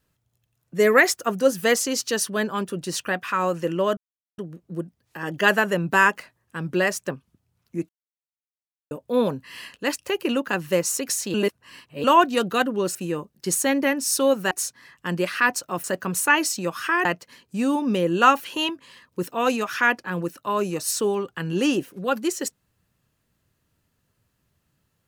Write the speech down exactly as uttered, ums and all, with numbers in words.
The rest of those verses just went on to describe how the Lord would uh, gather them back and bless them. You your own. Let's take a look at verse sixteen. Lord your God will for your descendants so that, and the heart of circumcise your heart, that you may love him with all your heart and with all your soul and live. What this is